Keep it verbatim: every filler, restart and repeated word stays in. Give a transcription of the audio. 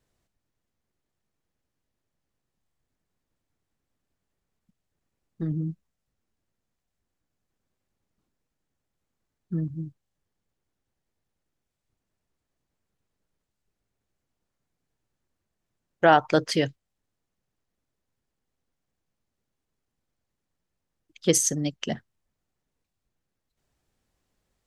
Hı hı. Hı hı. Rahatlatıyor. Kesinlikle.